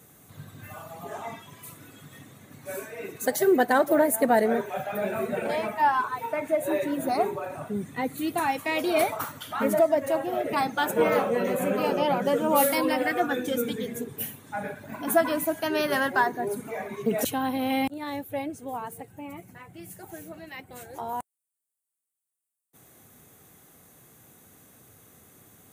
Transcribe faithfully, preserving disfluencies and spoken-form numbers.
सक्षम बताओ थोड़ा इसके बारे में। एक आईपैड जैसी चीज़ है, एक्चुअली तो आईपैड ही है। इसको बच्चों के टाइम पास के जैसे कि अगर ऑर्डर में बहुत टाइम लग रहा है तो बच्चे इस पर खेल सकते हैं। ऐसा खेल सकते हैं, मैं लेवल पार कर चुका हूँ। अच्छा है, यहाँ आए फ्रेंड्स वो आ सकते हैं। मैकीज़ का फुल फॉर्म है मैकडॉनल्ड्स।